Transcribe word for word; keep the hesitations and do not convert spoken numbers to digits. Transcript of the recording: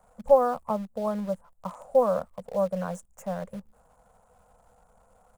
The poor are born with a horror of organized charity.